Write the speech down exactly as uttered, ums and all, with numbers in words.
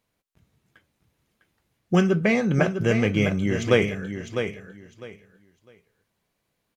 When the band met the them band again met years, them later, again years later, years later, years later.